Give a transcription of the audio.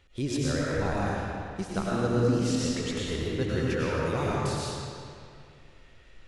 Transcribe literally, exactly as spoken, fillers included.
He's very quiet. He's not in the least interested in literature or the arts.